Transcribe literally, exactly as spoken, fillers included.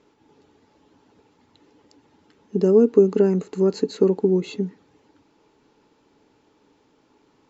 давай поиграем в двадцать сорок восемь